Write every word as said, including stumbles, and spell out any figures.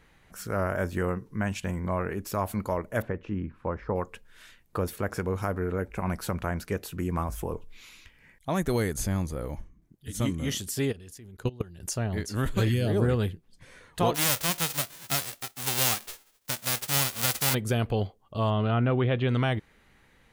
uh, as you're mentioning, or it's often called F H E for short, because flexible hybrid electronics sometimes gets to be a mouthful. I like the way it sounds, though. You, you should see it. It's even cooler than it sounds. It really, yeah, really. really. Talk, well, yeah, talk to us about uh, the what. That, that's, one, that's one example. Um, I know we had you in the magazine.